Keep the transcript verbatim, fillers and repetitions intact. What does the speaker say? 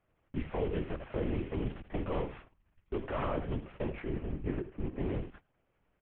Behold it that anything to think of, so God in centuries and give it some things.